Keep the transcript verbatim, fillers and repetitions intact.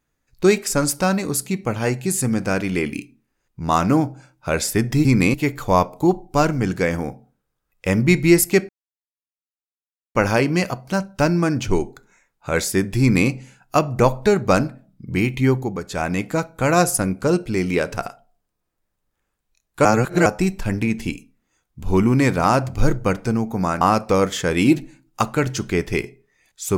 तो एक संस्था ने उसकी पढ़ाई की जिम्मेदारी ले ली, मानो हरसिद्धि ने के ख्वाब को पर मिल गए हों। एमबीबीएस के पढ़ाई में अपना तन मन झोंक हरसिद्धि ने अब डॉक्टर बन बेटियों को बचाने का कड़ा संकल्प ले लिया था। कड़कड़ाती ठंडी थी। भोलू ने रात भर बर्तनों को मांजा, हाथ और शरीर अकड़ चुके थे।